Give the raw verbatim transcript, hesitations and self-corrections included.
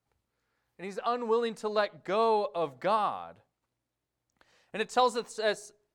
And he's unwilling to let go of God. And it tells us